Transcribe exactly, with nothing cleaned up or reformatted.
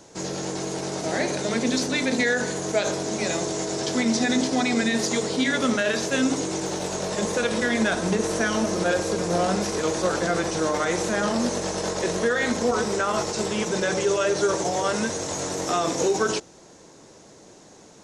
Alright, and then we can just leave it here about, you know, between ten and twenty minutes. You'll hear the medicine. Instead of hearing that mist sound as the medicine runs, it'll start to have a dry sound. It's very important not to leave the nebulizer on um, over